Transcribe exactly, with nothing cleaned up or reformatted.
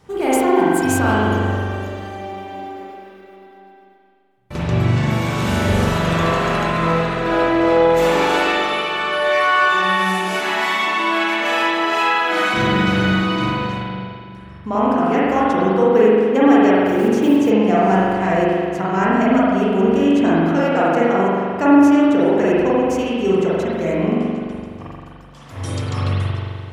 嘅新聞資訊。網球一哥祖高域因為入境簽證有問題，尋晚喺墨爾本機場拘留之後，今朝早被通知要逐出境。